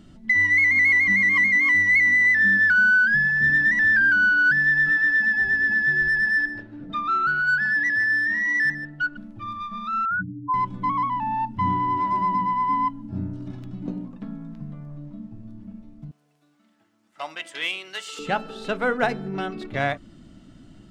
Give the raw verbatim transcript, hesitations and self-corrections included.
From between the shafts of a ragman's cart